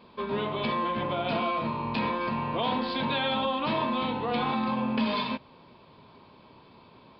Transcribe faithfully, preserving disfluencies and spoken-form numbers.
The river came back. Don't sit down on the ground.